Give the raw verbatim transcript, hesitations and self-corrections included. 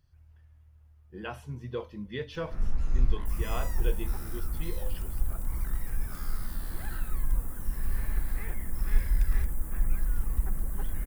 Lassen Sie doch den Wirtschafts-, den Sozial- oder den Industrieausschuss ran.